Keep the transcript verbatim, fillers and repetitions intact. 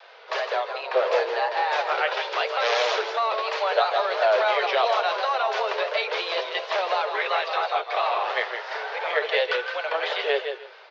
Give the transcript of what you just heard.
I don't mean to have. I just like my sister talking when I heard the crowd applaud. I thought I was an atheist until I realized I'm a god. Here, kid. When I'm a kid.